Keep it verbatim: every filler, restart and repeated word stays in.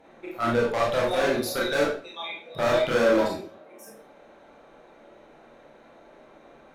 and a part of the inspector proctology.